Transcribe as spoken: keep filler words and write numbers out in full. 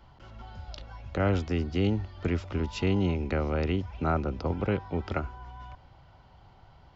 Каждый день при включении говорить надо доброе утро.